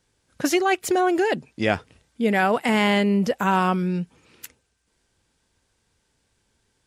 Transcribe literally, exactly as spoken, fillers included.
because he liked smelling good. Yeah. You know, and um,